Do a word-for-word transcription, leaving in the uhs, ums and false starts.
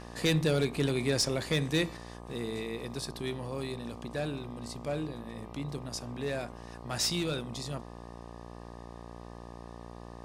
gente, a ver qué es lo que quiere hacer la gente. Eh, entonces tuvimos hoy en el hospital municipal, en Pinto, una asamblea masiva de muchísimas